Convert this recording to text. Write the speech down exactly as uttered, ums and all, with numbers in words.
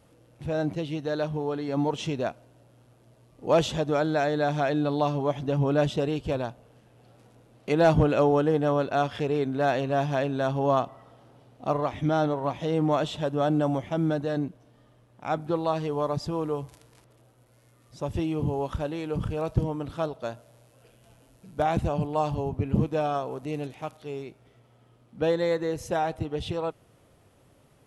فلن تجد له وليا مرشدا، وأشهد أن لا إله إلا الله وحده لا شريك له، إله الأولين والآخرين، لا إله إلا هو الرحمن الرحيم. وأشهد أن محمدًا عبد الله ورسوله، صفيه وخليله، خيرته من خلقه، بعثه الله بالهدى ودين الحق بين يدي الساعة بشيرا